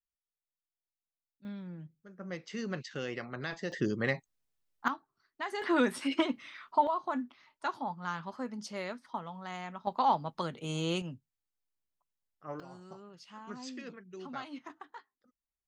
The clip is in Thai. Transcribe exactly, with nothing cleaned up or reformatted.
อืม มัน ทำไมชื่อมันเชยจัง มันน่าเชื่อถือไหมเนี่ย? อ้าว น่าเชื่อถือ สิ เพราะว่าคน เจ้าของร้านเขาเคยเป็นเชฟของโรงแรม แล้วเขาก็ออกมาเปิดเอง อ้าว เออ เหรอ? ใช่ มันชื่อมันดูทำไม แบบ อะ?